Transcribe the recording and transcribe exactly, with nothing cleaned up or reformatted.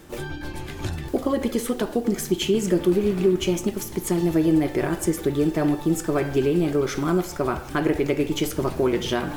Около пятисот окопных свечей изготовили для участников специальной военной операции студенты Амутинского отделения Галышмановского агропедагогического колледжа.